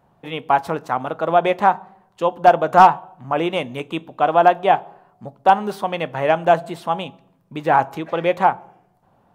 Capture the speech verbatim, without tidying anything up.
એની પાછળ ચામર કરવા બેઠા. ચોપદાર બધા મળીને નેકી પુકારવા લાગ્યા. મુક્તાનંદ સ્વામી ને ભાઈરામદાસજી સ્વામી બીજા હાથી ઉપર બેઠા.